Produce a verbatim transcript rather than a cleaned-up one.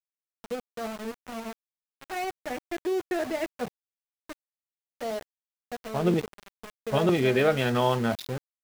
Quando mi, quando mi vedeva mia nonna